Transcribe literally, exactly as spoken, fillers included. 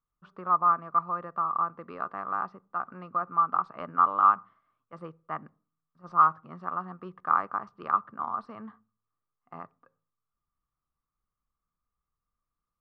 tila vaan, joka hoidetaan antibiooteilla ja sitten, niin kuin, että mä oon taas ennallaan. Ja sitten sä saatkin sellaisen pitkäaikaisdiagnoosin. Et